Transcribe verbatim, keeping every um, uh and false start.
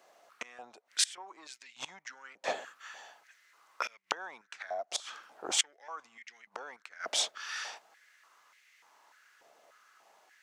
and so is the U-joint uh, bearing caps, or so are the U-joint bearing caps.